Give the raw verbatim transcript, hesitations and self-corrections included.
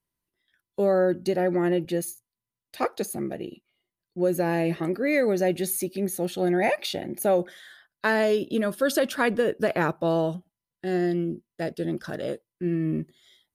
Or did I want to just talk to somebody? Was I hungry or was I just seeking social interaction? So I, you know, first I tried the the apple and that didn't cut it. And